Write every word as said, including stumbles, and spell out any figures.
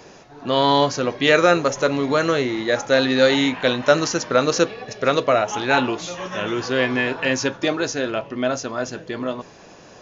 No se lo pierdan, va a estar muy bueno y ya está el video ahí calentándose, esperándose, esperando para salir a luz. A luz en, en septiembre, es la primera semana de septiembre, ¿no?